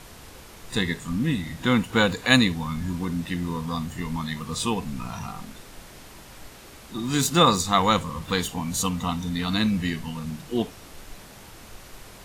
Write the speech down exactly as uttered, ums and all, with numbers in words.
Take it from me, don't bet anyone who wouldn't give you a run for your money with a sword in their hand. This does, however, place one sometimes in the unenviable and awkward